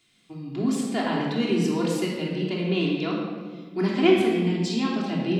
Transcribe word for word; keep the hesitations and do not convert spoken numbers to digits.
Un boost alle tue risorse per vivere meglio? Una carenza di energia potrebbe